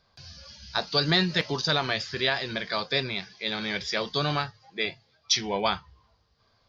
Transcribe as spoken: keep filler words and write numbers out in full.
Actualmente cursa la maestría en Mercadotecnia en la Universidad Autónoma de Chihuahua.